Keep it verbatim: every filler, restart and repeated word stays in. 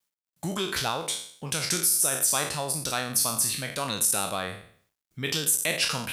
Google Cloud unterstützt seit zweitausenddreiundzwanzig McDonald's dabei, mittels Edge Computing